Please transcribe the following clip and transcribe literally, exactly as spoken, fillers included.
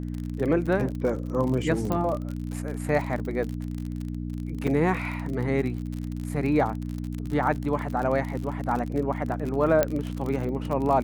جمال ده انت اه ماشي قول. يسطا س- ساحر بجد. جناح مهاري سريع، بيعدي واحد على واحد واحد على اتنين واحد على الولا، مش طبيعي ما شاء الله عليه.